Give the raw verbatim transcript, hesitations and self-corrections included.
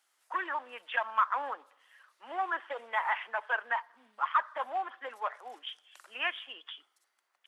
كلهم يتجمعون، مو مثلنا احنا صرنا حتى مو مثل الوحوش. ليش هيك؟